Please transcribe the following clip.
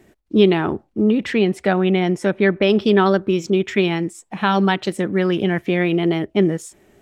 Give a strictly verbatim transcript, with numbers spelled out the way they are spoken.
you know, nutrients going in. So if you're banking all of these nutrients, how much is it really interfering in it, in this